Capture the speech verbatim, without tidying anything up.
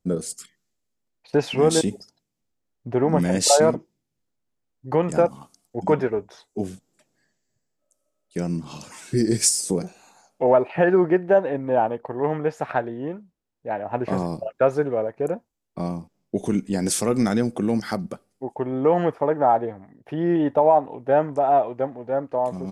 لا يا اسطى. سيس ماشي. رولينز، درو ماشي. ماكنتاير، يا جونتر، نهار. وكودي رودز. اوف. يا نهار اسود. هو الحلو جدا ان يعني كلهم لسه حاليين، يعني محدش لسه اه. معتزل ولا كده. اه. وكل يعني اتفرجنا عليهم كلهم حبة. وكلهم اتفرجنا عليهم، في طبعا قدام بقى، قدام قدام طبعا سيس اه.